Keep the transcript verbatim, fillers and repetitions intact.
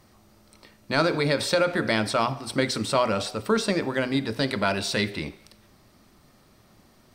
Now that we have set up your bandsaw, let's make some sawdust. The first thing that we're going to need to think about is safety.